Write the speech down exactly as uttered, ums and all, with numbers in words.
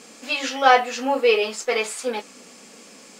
Vi os lábios moverem-se para cima.